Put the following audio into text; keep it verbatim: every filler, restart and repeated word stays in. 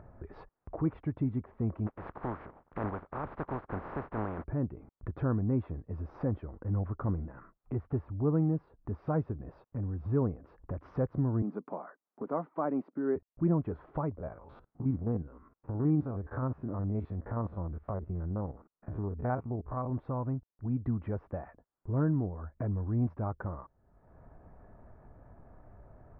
This quick strategic thinking is crucial, and with obstacles consistently impending, determination is essential in overcoming them. It's this willingness, decisiveness, and resilience that sets Marines apart. With our fighting spirit, we don't just fight battles, we win them. Marines are the constant our nation counts on to fight the unknown, and through adaptable problem solving, we do just that. Learn more at marines dot com.